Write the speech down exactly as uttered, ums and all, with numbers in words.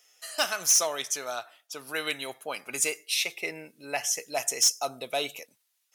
I'm sorry to uh, to ruin your point, but is it chicken lettuce under bacon?